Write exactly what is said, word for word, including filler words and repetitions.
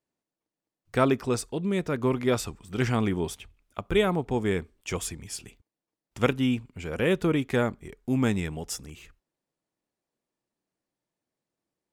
Kalikles odmieta Gorgiasovu zdržanlivosť a priamo povie, čo si myslí. Tvrdí, že rétorika je umenie mocných.